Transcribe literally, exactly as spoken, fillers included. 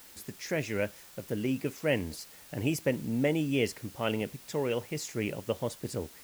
the treasurer of the League of Friends, and he spent many years compiling a pictorial history of the hospital.